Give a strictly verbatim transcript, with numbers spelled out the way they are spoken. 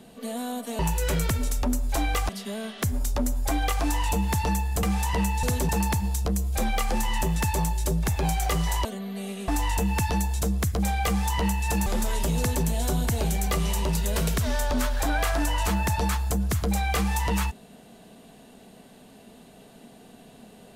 Now that